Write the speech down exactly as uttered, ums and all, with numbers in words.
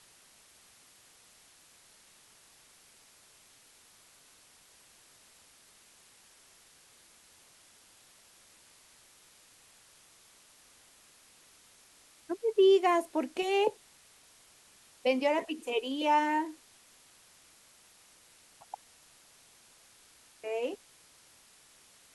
No me digas, ¿por qué? Vendió la pizzería. Ok.